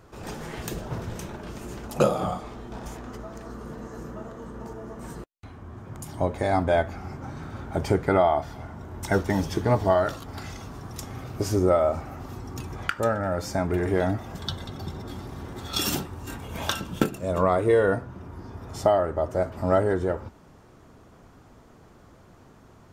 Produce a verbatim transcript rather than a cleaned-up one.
Ugh. Okay, I'm back. I took it off. Everything's taken apart. This is a burner assembly here. And right here, sorry about that. And right here is your